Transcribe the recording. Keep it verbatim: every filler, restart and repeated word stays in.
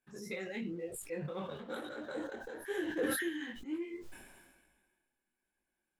しれないんですけど。ね